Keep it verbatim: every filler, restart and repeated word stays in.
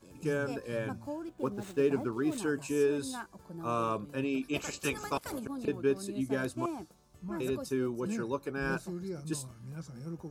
weekend and what the state of the research is, um, any interesting thoughts or tidbits that you guys might related to what you're looking at. Just